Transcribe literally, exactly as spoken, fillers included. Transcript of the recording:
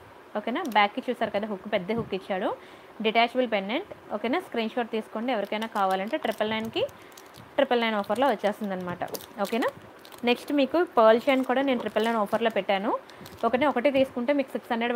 ఓకేనా. బ్యాక్కి చూసారు కదా హుక్, పెద్ద హుక్ ఇచ్చాడు. Detachable pendant. ఓకేనా. స్క్రీన్ షాట్ తీసుకోండి ఎవరికైనా కావాలంటే. ట్రిపుల్ నైన్కి ట్రిపుల్ నైన్ ఆఫర్లో వచ్చేస్తుంది అనమాట. ఓకేనా. నెక్స్ట్ మీకు పర్ల్ చైన్ కూడా నేను ట్రిపుల్ నైన్ ఆఫర్లో పెట్టాను. ఒకటి ఒకటి తీసుకుంటే మీకు సిక్స్ హండ్రెడ్